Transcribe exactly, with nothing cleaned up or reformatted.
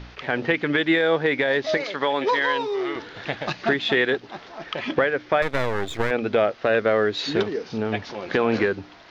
I'm taking video. Hey guys, thanks for volunteering. Appreciate it. Right at five hours, right on the dot, five hours. So, you know, excellent. Feeling good.